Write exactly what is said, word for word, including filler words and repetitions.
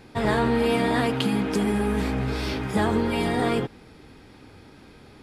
Love me like you do. Love me like